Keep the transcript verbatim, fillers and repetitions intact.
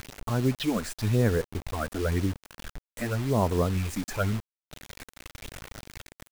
"I rejoice to hear it," replied the lady, in a rather uneasy tone.